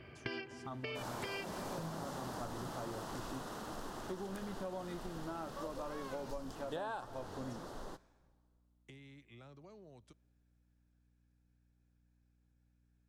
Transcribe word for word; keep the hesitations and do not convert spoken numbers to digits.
همانند قبیل فریاد کشید چگونه میتوانید این مرد را برای قربانی کردن انتخاب کنید؟